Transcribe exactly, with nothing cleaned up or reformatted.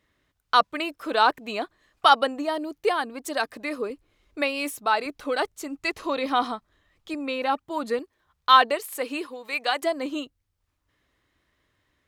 ਆਪਣੀ ਖ਼ੁਰਾਕ ਦੀਆਂ ਪਾਬੰਦੀਆਂ ਨੂੰ ਧਿਆਨ ਵਿੱਚ ਰੱਖਦੇ ਹੋਏ, ਮੈਂ ਇਸ ਬਾਰੇ ਥੋੜ੍ਹਾ ਚਿੰਤਤ ਹੋ ਰਿਹਾ ਹਾਂ ਕੀ ਮੇਰਾ ਭੋਜਨ ਆਰਡਰ ਸਹੀ ਹੋਵੇਗਾ ਜਾਂ ਨਹੀਂ।